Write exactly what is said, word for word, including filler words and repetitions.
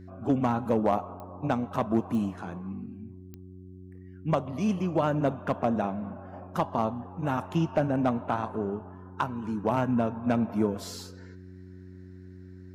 gumagawa ng kabutihan. Magliliwanag ka pa lang kapag nakita na ng tao ang liwanag ng Diyos